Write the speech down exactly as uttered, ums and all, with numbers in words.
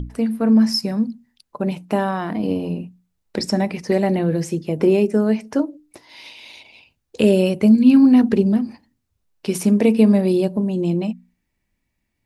esta información con esta eh, persona que estudia la neuropsiquiatría y todo esto. Eh, tenía una prima que siempre que me veía con mi nene,